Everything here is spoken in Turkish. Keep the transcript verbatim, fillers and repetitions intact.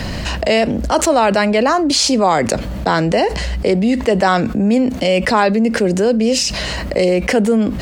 E, atalardan gelen bir şey vardı bende. E, büyük dedemin e, kalbini kırdığı bir e, kadın